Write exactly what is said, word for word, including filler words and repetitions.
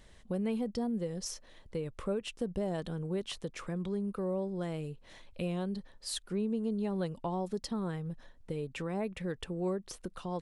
When they had done this, they approached the bed on which the trembling girl lay, and, screaming and yelling all the time, they dragged her towards the cauldron.